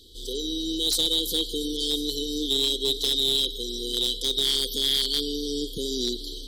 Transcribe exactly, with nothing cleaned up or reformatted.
ثم صرفكم عنهم ليبتليكم ولقد عفا عنكم